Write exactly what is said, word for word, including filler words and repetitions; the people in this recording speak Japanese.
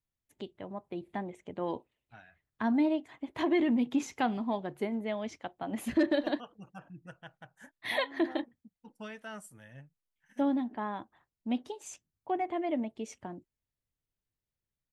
好きって思って行ったんですけど、はい、アメリカで食べるメキシカンの方が全然美味しかったんです。超えたんすね。そう、なんか、メキシコで食べるメキシカン